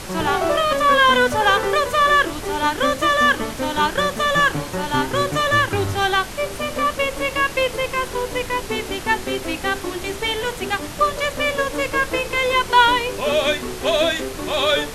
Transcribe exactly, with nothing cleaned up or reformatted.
rucola, rucola, rucola, rucola, rucola, rucola, rucola, rucola, rucola, rucola, rucola, pizzica, pizzica, pizzica, spuzzica, spizzica, spizzica, pungi, spilluzzica, pungi, spilluzzica, finché gli abbai. Poi, poi, poi.